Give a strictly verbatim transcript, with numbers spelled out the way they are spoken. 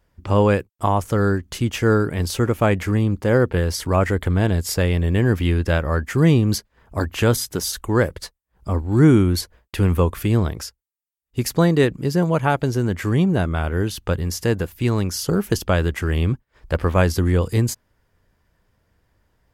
Poet, author, teacher, and certified dream therapist Roger Kamenetz say in an interview that our dreams are just a script, a ruse to invoke feelings. He explained it isn't what happens in the dream that matters, but instead the feelings surfaced by the dream that provides the real insight.